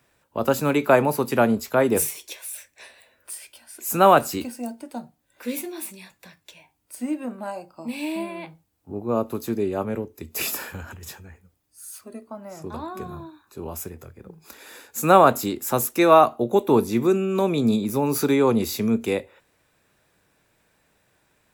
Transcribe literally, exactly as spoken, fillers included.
私の理解もそちらに近いです。ツイキャス。ツイキャス。すなわち、ツイキャスやってたの？クリスマスにあったっけ？ずいぶん前か。ねえ、うん。僕が途中でやめろって言ってきたあれじゃないの。それかね。そうだっけな。ちょっと忘れたけど。すなわち、サスケはおことを自分のみに依存するように仕向け、